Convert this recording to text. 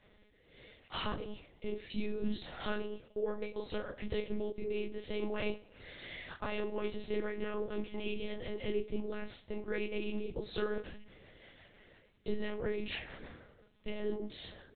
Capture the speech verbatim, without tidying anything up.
honey-infused honey or maple syrup, because they can both be made the same way. I am going to say right now I'm Canadian, and anything less than grade A maple syrup is outrage. And